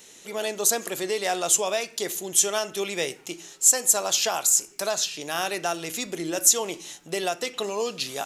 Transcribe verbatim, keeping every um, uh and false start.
rimanendo sempre fedele alla sua vecchia e funzionante Olivetti, senza lasciarsi trascinare dalle fibrillazioni della tecnologia